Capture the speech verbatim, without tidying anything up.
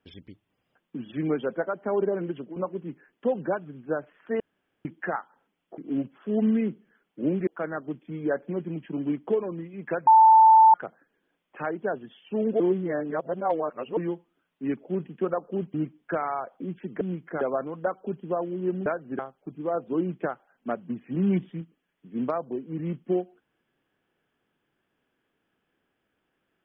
zvipi? Zvimwe zvatakataurirana ndezvekuona kuti togadzirisa seka upfumi hunge kana kuti yatinoti muchirungu ikonomi igadzirika. Taita zvisungo nyaya yekuti toda kuti nyika ichiganika vanoda kuti vauye mugadzira kuti vazoita mabhizinisi. Zimbabwe iripo